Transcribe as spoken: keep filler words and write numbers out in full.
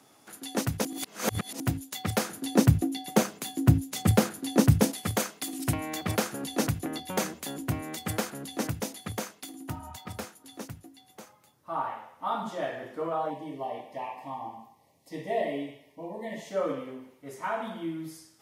Hi, I'm Jed with Go L E D Light dot com. Today, what we're going to show you is how to use